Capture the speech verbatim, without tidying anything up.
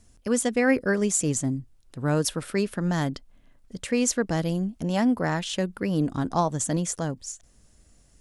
It was a very early season. The roads were free from mud. The trees were budding, and the young grass showed green on all the sunny slopes.